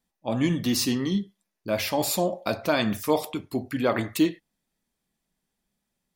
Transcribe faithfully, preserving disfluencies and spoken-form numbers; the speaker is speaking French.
En une décennie, la chanson atteint une forte popularité.